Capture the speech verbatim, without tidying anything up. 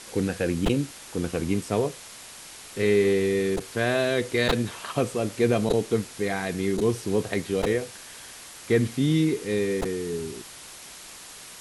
كنا خارجين كنا خارجين سوا. إيه فكان حصل كده موقف يعني بص مضحك شويه. كان في إيه